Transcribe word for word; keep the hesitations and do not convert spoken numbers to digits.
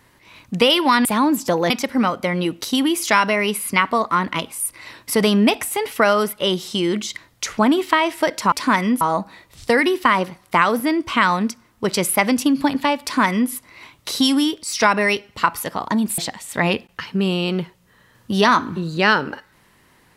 They want sounds delicious to promote their new Kiwi Strawberry Snapple on Ice. So they mixed and froze a huge twenty-five foot tall, tons, thirty-five thousand pound, which is seventeen point five tons, kiwi strawberry popsicle. I mean, delicious, right? I mean, yum. Yum.